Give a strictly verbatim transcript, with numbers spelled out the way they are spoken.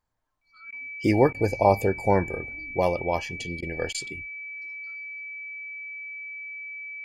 He worked with Arthur Kornberg while at Washington University.